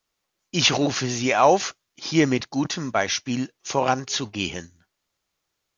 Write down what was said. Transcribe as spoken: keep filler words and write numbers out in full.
Ich rufe Sie auf, hier mit gutem Beispiel voranzugehen.